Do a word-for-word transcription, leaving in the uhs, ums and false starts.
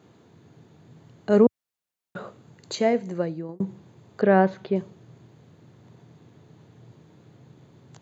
руки вверх, чай вдвоем, краски